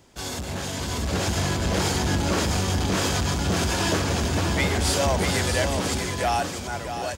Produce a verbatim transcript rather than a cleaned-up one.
Be yourself, give it everything you got, no matter what.